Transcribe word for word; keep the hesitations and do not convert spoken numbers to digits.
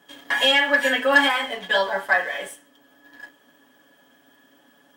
And we're going to go ahead and build our fried rice.